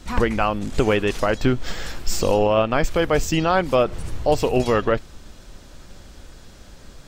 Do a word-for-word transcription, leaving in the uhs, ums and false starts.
bring down the way they tried to. So uh, nice play by C nine, but also over aggressive.